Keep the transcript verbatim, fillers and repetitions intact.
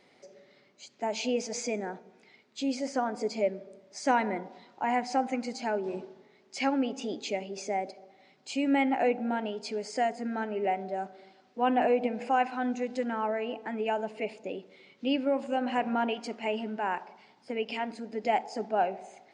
that she is a sinner. Jesus answered him, "Simon, I have something to tell you." "Tell me, teacher," he said. Two men owed money to a certain moneylender. One owed him five hundred denarii and the other fifty. Neither of them had money to pay him back, so he cancelled the debts of both.